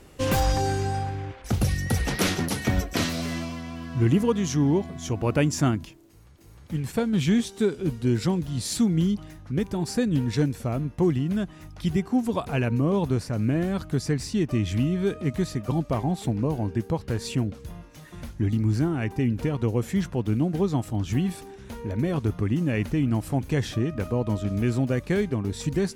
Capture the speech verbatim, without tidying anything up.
Le livre du jour sur Bretagne cinq. Une femme juste de Jean-Guy Soumy met en scène une jeune femme, Pauline, qui découvre à la mort de sa mère que celle-ci était juive et que ses grands-parents sont morts en déportation. Le Limousin a été une terre de refuge pour de nombreux enfants juifs. La mère de Pauline a été une enfant cachée, d'abord dans une maison d'accueil dans le sud-est